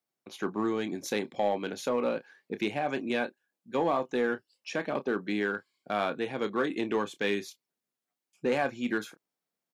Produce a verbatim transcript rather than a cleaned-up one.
Monster Brewing in Saint Paul, Minnesota. If you haven't yet, go out there, check out their beer. Uh, they have a great indoor space. They have heaters for